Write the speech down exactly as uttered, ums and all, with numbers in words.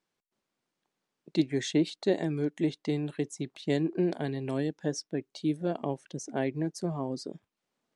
Die Geschichte ermöglicht den Rezipienten eine neue Perspektive auf das eigene Zuhause.